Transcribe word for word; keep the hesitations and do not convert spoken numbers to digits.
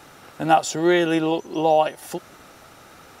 and that's really light.